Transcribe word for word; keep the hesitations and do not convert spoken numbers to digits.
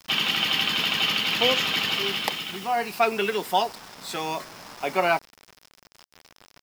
We've already found a little fault, so I got to